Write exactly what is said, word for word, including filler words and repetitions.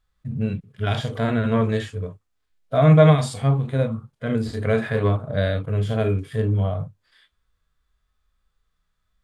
مم. العشاء بتاعنا نقعد نشوي بقى. طبعا بقى مع الصحاب وكده بتعمل ذكريات حلوة. آه كنا نشغل فيلم